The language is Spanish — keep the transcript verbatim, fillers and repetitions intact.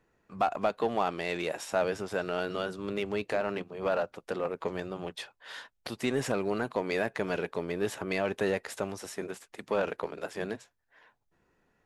Va, va como a medias, ¿sabes? O sea, no, no es ni muy caro ni muy barato, te lo recomiendo mucho. ¿Tú tienes alguna comida que me recomiendes a mí ahorita ya que estamos haciendo este tipo de recomendaciones?